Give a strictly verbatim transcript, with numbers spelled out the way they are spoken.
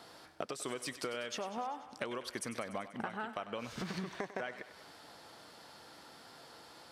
A to sú veci, ktoré... Čoho? Európskej centrálnej banky, banky, pardon. Tak